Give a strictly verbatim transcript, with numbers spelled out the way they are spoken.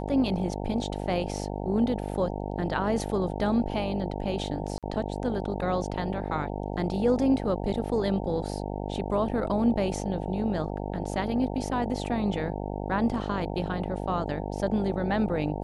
Something in his pinched face, wounded foot, and eyes full of dumb pain and patience touched the little girl's tender heart, and yielding to a pitiful impulse, she brought her own basin of new milk and, setting it beside the stranger, ran to hide behind her father, suddenly remembering